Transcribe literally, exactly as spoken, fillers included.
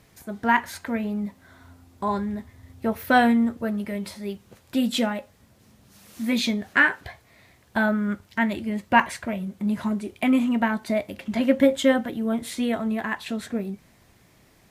the black screen on your phone when you go into the D J I Vision app, um, and it goes black screen and you can't do anything about it. It can take a picture but you won't see it on your actual screen.